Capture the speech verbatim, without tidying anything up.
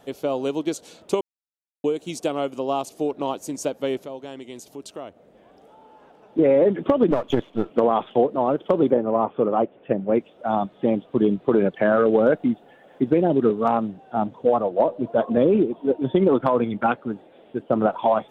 V F L level. Just talk about the work he's done over the last fortnight since that V F L game against Footscray. Yeah, probably not just the, the last fortnight. It's probably been the last sort of eight to ten weeks. Um, Sam's put in put in a power of work. He's he's been able to run um, quite a lot with that knee. It, the, the thing that was holding him back was just some of that high